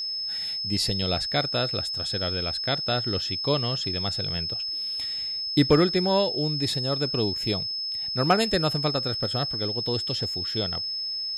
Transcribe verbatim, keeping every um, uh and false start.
Diseño las cartas, las traseras de las cartas, los iconos y demás elementos. Y por último, un diseñador de producción. Normalmente no hacen falta tres personas porque luego todo esto se fusiona.